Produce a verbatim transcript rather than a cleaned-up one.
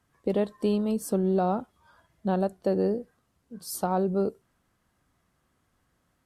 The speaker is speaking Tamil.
பிறர்தீமை சொல்லா நலத்தது சால்பு.